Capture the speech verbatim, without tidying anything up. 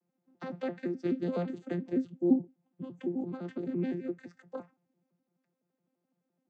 Aparte de llevar diferentes, no tuvo más remedio que escapar.